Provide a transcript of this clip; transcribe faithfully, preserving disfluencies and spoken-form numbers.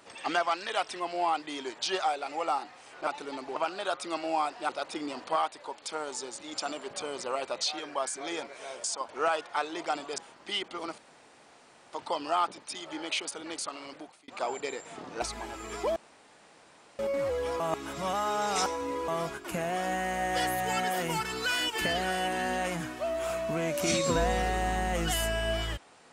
I have another thing I want to deal with. J Island, hold on. I'm telling you about. I have another thing I want to have a thing named Party Cup Thursdays, each and every Thursday, right at Chambers Lane. So, right at Ligan, there's people who for come right to T V, make sure it's the next one on the book feed, because we did it last month. Okay, okay, Ricky Blaze.